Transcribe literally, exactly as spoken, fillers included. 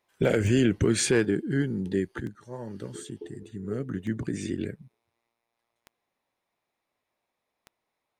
La ville possède une des plus grandes densités d'immeubles du Brésil.